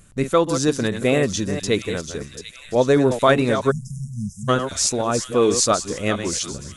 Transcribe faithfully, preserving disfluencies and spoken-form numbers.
They felt as if an advantage had been taken of them. While they were fighting a great front, sly foes sought to ambush them.